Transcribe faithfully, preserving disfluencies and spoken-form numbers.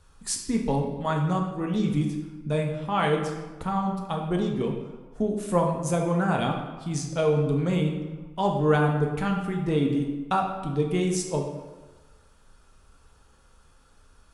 These people might not believe it. They hired Count Alberigo, who from Zagonara, his own domain, overran the country daily up to the gates of